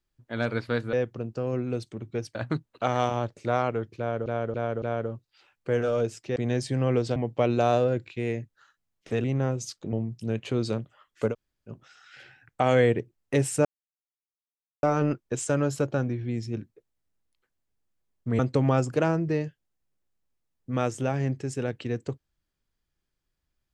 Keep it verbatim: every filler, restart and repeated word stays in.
en la respuesta. De pronto los puercoespines. Ah, claro, claro, claro, claro, claro. Pero es que fines si uno los como para el lado de que telinas como no chuzan. Pero bueno. A ver, esta, esta no está tan difícil. Mira, cuanto más grande, más la gente se la quiere tocar.